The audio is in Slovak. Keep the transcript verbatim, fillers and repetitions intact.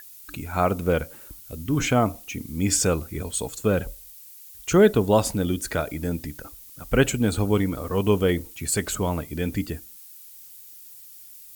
taký hardware, a duša či myseľ jeho software. Čo je to vlastne ľudská identita? A prečo dnes hovoríme o rodovej či sexuálnej identite?